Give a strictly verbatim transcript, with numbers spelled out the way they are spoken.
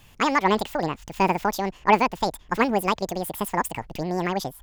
I am not romantic fool enough to further the fortune or avert the fate of one who is likely to be a successful obstacle between me and my wishes.